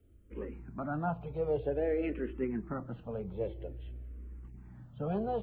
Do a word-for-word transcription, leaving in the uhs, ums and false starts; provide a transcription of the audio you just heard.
but enough to give us a very interesting and purposeful existence. So in this